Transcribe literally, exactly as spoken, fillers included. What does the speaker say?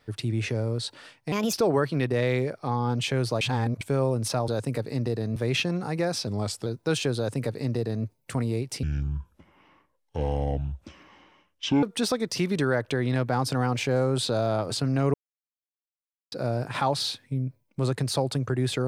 of T V shows. And he's still working today on shows like Seinfeld and Cell. I think I've ended in Invasion, I guess, unless the, those shows I think I've ended in twenty eighteen. Um, so just like a T V director, you know, bouncing around shows. Uh, some notable uh, House. He was a consulting producer